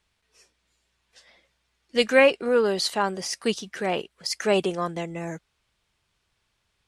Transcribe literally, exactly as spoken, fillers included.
The great rulers found the squeaky grate was grating on their nerve.